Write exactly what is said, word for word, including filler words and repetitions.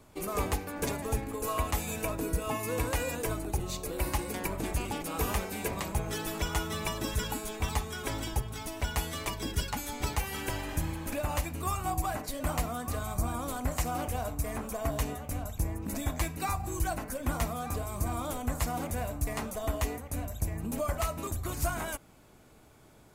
रखना जहान सारा कहंदा बड़ा दुख सा